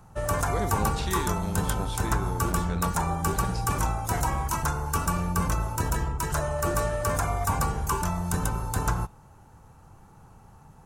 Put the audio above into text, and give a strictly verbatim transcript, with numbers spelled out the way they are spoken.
Ouais, volontiers, on, on se fait, euh, on se fait un info.